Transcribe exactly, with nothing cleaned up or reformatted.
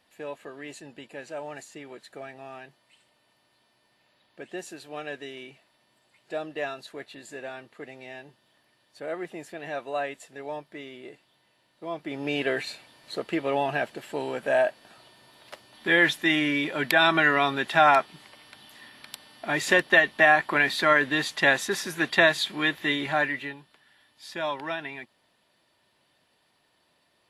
fill for a reason because I want to see what's going on. But this is one of the dumbed down switches that I'm putting in. So everything's going to have lights, and there won't be there won't be meters, so people won't have to fool with that. There's the odometer on the top. I set that back when I started this test. This is the test with the hydrogen cell running.